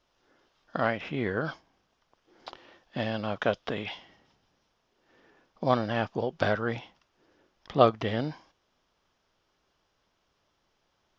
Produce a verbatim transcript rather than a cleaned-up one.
right here. And I've got the one and a half volt battery plugged in.